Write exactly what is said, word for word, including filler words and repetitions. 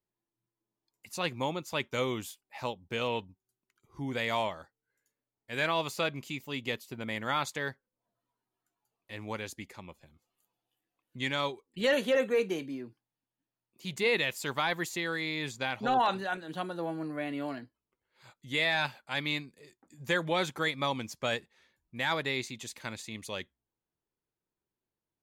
it's like moments like those help build who they are. And then all of a sudden, Keith Lee gets to the main roster, and what has become of him? You know, he had a, he had a great debut. He did at Survivor Series. That whole no, I'm, I'm I'm talking about the one with Randy Orton. Yeah, I mean, there was great moments, but nowadays he just kind of seems like